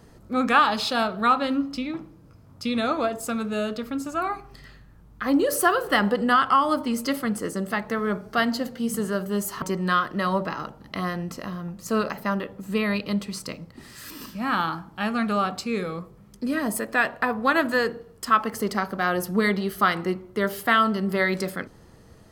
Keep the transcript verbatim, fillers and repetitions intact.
Well, gosh, uh, Robin, do you do you know what some of the differences are? I knew some of them, but not all of these differences. In fact, there were a bunch of pieces of this I did not know about, and um, so I found it very interesting. Yeah, I learned a lot too. Yes, I thought uh, one of the topics they talk about is where do you find? They, they're found in very different